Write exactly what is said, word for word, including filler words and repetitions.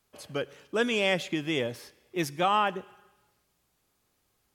But let me ask you this. Is God